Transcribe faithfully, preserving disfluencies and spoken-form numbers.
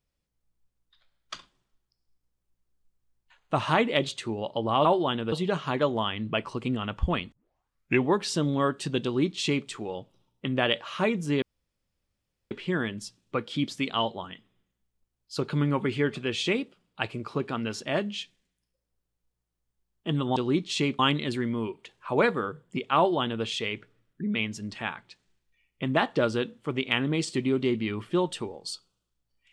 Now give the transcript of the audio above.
The Hide Edge tool allows outline of the allows you to hide a line by clicking on a point. It works similar to the Delete Shape tool in that it hides the appearance but keeps the outline. So coming over here to this shape, I can click on this edge, and the Delete Shape line is removed. However, the outline of the shape remains intact. And that does it for the Anime Studio Debut fill tools.